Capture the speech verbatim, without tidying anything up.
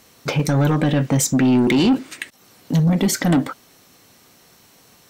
Take a little bit of this beauty, and we're just going to